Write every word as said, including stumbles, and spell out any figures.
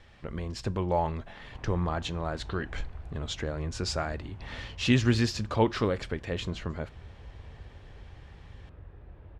what it means to belong to a marginalised group in Australian society. She's resisted cultural expectations from her